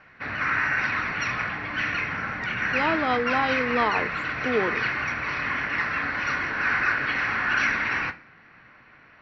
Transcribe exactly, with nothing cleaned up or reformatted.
Ла-ла-лай-лау, вторник.